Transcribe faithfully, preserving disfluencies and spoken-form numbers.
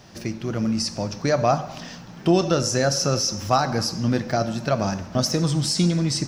Prefeitura Municipal de Cuiabá, todas essas vagas no mercado de trabalho. Nós temos um Cine Municipal